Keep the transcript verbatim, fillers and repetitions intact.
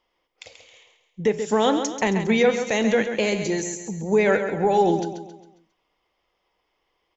The front and rear fender edges were rolled.